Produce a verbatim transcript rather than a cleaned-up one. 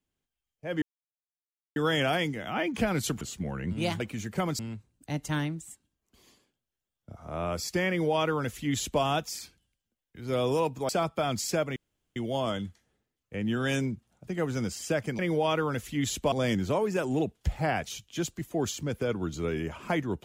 Heavy rain. I ain't, I ain't kind of surprised this morning. Yeah. Because you're coming. At times. Uh, standing water in a few spots. There's a little like southbound seventy-one, and you're in, I think I was in the second. Standing water in a few spots lane. There's always that little patch just before Smith Edwards, a hydro